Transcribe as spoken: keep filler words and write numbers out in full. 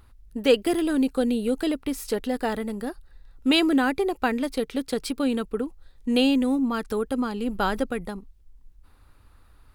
దగ్గరలోని కొన్ని యూకలిప్టస్ చెట్ల కారణంగా మేము నాటిన పండ్ల చెట్లు చచ్చిపోయినప్పుడు నేను, మా తోటమాలి బాధపడ్డాం.